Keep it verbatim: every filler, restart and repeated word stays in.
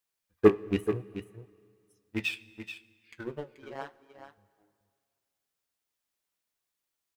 Wissen, Wissen, wie, wie schöner wir